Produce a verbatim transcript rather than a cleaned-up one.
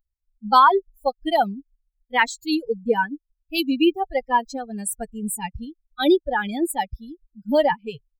बाल फक्रम राष्ट्रीय उद्यान हे विविध प्रकारच्या वनस्पतींसाठी आणि प्राण्यांसाठी घर आहे.